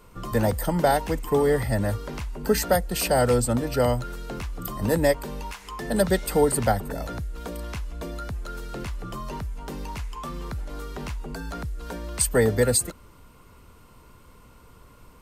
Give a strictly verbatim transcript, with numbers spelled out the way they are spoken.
Then I come back with Pro Air Henna, push back the shadows on the jaw and the neck and a bit towards the background. Spray a bit of stick